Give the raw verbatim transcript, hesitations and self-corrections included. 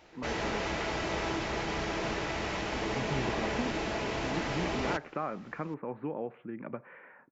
Ja, klar, du kannst es auch so auslegen, aber